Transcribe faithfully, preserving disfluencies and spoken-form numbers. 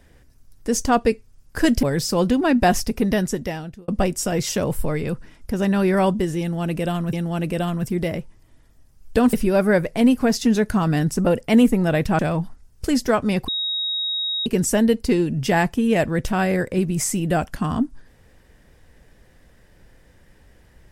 This topic could take hours, so I'll do my best to condense it down to a bite-sized show for you, because I know you're all busy and want to get on with and want to get on with your day. Don't if you ever have any questions or comments about anything that I talk about, please drop me a quick. You can send it to Jackie at retire A B C dot com.